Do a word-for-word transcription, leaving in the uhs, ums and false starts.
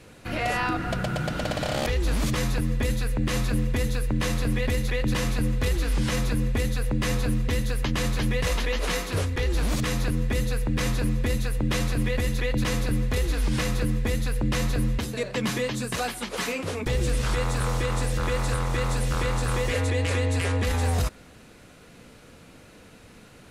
Yeah. Bitches, bitches, bitches, bitches, bitches, bitches, bitches, bitches, bitches, bitches, bitches, bitches, bitches, bitches, bitches, bitches, bitches, bitches, bitches, bitches, bitches, bitches, bitches, bitches, bitches, bitches, bitches. Gib den Bitches was zu trinken. Bitches, bitches, bitches, bitches, bitches, bitches, bitches, bitches, bitches, bitches.